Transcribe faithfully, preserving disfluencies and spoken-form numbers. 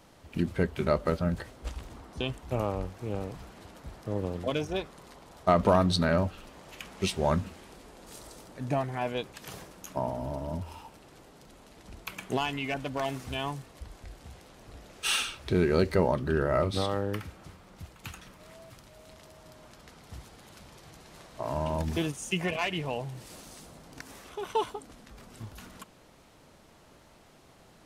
You picked it up, I think. See? Uh, yeah. Hold on. What is it? Uh, bronze nail. Just one. I don't have it. Aww. Line, you got the bronze nail? Did it like go under your house? No. Um. Dude, it's a secret hidey hole.